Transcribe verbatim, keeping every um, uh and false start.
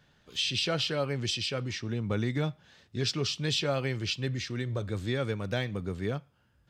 שישה שערים ושישה בישולים בליגה, יש לו שני שערים ושני בישולים בגביע, והם עדיין בגביע.